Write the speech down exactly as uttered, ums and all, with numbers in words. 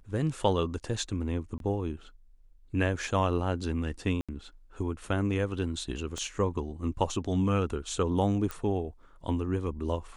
Then followed the testimony of the boys, now shy lads in their teens, who had found the evidences of a struggle and possible murder so long before on the river bluff.